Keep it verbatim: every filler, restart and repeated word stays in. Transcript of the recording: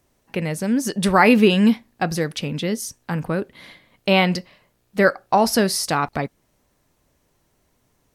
mechanisms driving observed changes, unquote. And they're also stopped by